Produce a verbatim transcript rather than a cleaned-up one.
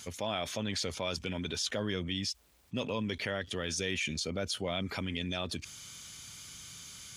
so far, our funding so far has been on the discovery of these, not on the characterization. So that's where I'm coming in now to